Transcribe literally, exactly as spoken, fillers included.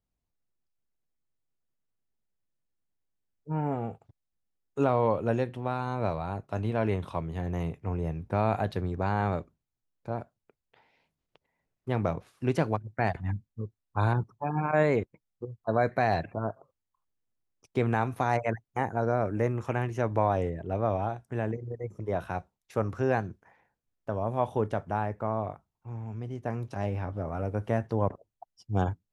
อ่าเราเราเรียกว่าแบบว่าตอนที่เราเรียนคอมใช่ไหมในโรงเรียนก็อาจจะมีบ้างแบบก็อย่างแบบรู้จักวายแปดนะครับอ่าใช่วายแปดก็เกมน้ำไฟอะไรเงี้ยแล้วก็เล่นค่อนข้างที่จะบ่อยแล้วแบบว่าเวลาเล่นไม่ได้คนเดียวครับชวนเพื่อนแต่ว่าพอโค้ชจับได้ก็อ๋อไม่ได้ตั้งใจครับแบบว่าเราก็แก้ตัวใช่ไหม